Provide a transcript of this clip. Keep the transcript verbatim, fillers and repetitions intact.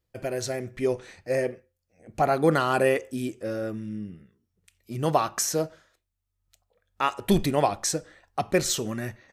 per esempio eh, paragonare i, um, i Novax, a tutti i Novax, a persone